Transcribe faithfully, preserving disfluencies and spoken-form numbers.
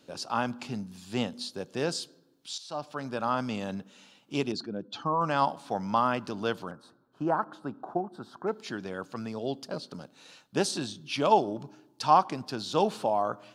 Yes, I'm convinced that this suffering that I'm in, it is going to turn out for my deliverance. He actually quotes a scripture there from the Old Testament. This is Job talking to Zophar,